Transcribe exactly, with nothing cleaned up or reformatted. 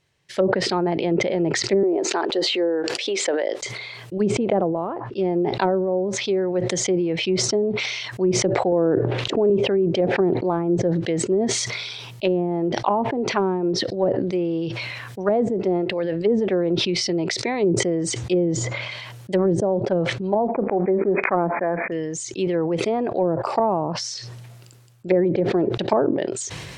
focused on that end-to-end experience, not just your piece of it. We see that a lot in our roles here with the City of Houston. We support twenty-three different lines of business, and oftentimes what the resident or the visitor in Houston experiences is the result of multiple business processes, either within or across very different departments.